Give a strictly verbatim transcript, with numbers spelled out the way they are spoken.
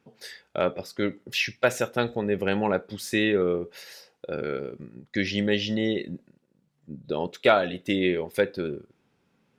euh, parce que je suis pas certain qu'on ait vraiment la poussée euh, euh, que j'imaginais. En tout cas, elle était en fait euh,